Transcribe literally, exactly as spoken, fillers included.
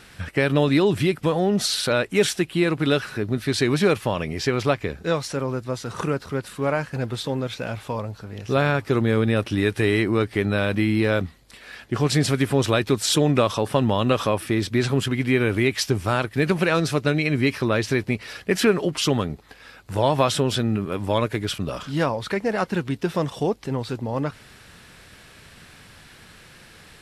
Kernel, heel week by ons, uh, eerste keer op die lig, ek moet vir jou sê, hoe is jou ervaring? Jy sê, was lekker? Ja, Cyril, dit was 'n groot, groot voorreg en 'n besonderse ervaring geweest. Lekker om jou in die ateljee te hê ook, en uh, die, uh, die godsdienst wat jy vir ons lei tot Sondag, al van Maandag af, is besig om so 'n bietjie deur 'n reeks te werk, net om vir die ouens wat nou nie in die week geluister het nie, net so 'n opsomming. Waar was ons en waarna kyk ons vandag? Ja, ons kyk na die attribute van God, en ons het Maandag